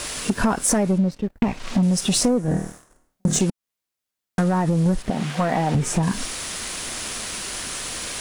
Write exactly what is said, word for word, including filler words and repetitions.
She caught sight of Mister Peck and Mister Saver, and she arriving with them where Abby sat.